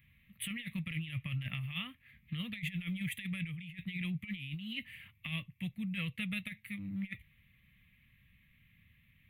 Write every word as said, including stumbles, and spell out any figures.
Co mě jako první napadne? Aha, no takže na mě už tady bude dohlížet někdo úplně jiný a pokud jde o tebe, tak mě